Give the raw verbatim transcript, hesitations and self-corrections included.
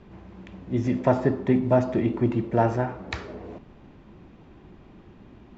Is it faster to take bus to Equity Plaza?